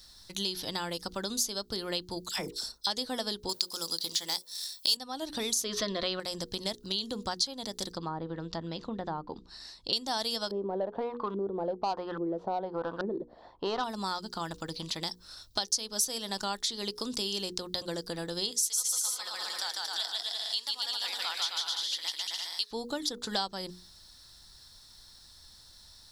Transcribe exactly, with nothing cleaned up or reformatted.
Leaf என அழைக்கப்படும் சிவப்பு இழை பூக்கள் அதிக அளவில் பூத்து குலுங்குகின்றன. இந்த மலர்கள் சீசன் நிறைவடைந்த பின்னர் மீண்டும் பச்சை நிறத்திற்கு மாறிவிடும் தன்மை கொண்டதாகும். இந்த அரிய வகை மலர்கள் குன்னூர் மலைப்பாதையில் உள்ள சாலையோரங்களில் ஏராளமாக காணப்படுகின்றன. பச்சை பசேல் என காட்சியளிக்கும் தேயிலை தோட்டங்களுக்கு நடுவே இப்பூக்கள் சுற்றுலா பயன்